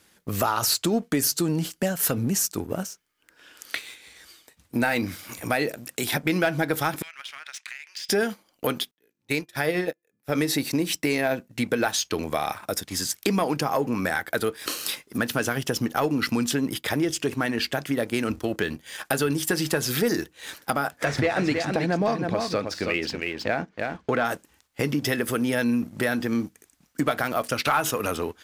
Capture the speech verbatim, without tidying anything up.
Warst du, bist du nicht mehr? Vermisst du was? Nein, weil ich bin manchmal gefragt worden, was war das Prägendste? Und den Teil vermisse ich nicht, der die Belastung war. Also dieses immer unter Augenmerk. Also manchmal sage ich das mit Augenschmunzeln. Ich kann jetzt durch meine Stadt wieder gehen und popeln. Also nicht, dass ich das will, aber das wäre am nächsten Tag in der Morgenpost sonst gewesen. gewesen ja? Ja? Oder Handy telefonieren während dem Übergang auf der Straße oder so.